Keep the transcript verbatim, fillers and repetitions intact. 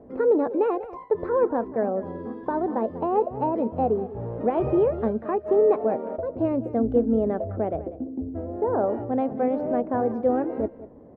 Coming up next, the Powerpuff Girls, followed by Ed, Edd, and Eddy, right here on Cartoon Network. My parents don't give me enough credit. So, when I furnished my college dorm with